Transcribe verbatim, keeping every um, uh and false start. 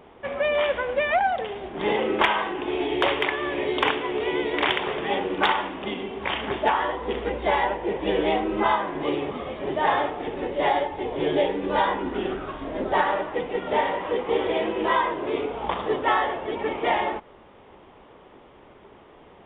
Limandi,